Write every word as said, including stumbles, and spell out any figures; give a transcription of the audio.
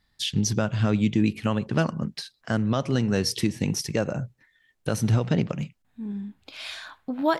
questions about how you do economic development, and muddling those two things together doesn't help anybody. Mm. What